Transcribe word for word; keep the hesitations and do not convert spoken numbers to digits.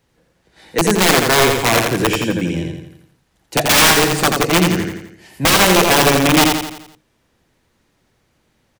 Isn't that a very hard position to be in? To add insult to injury. Not only are there many